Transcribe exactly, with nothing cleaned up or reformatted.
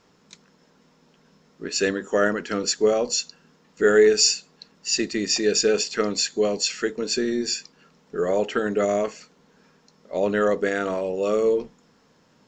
Same requirement, tone squelch, various C T C S S tone squelch frequencies. They're all turned off, all narrow band, all low.